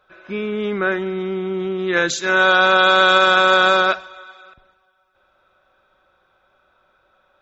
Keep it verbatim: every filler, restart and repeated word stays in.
يزكي من يشاء